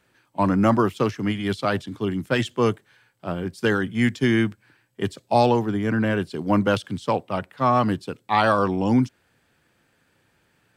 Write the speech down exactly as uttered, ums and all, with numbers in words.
on a number of social media sites, including Facebook. Uh, it's there at YouTube. It's all over the internet. It's at one best consult dot com. It's at I R Loans.